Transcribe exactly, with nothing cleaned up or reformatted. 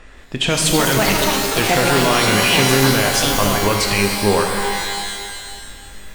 The chests were empty, their treasure lying in a shimmering mass on the blood-stained floor.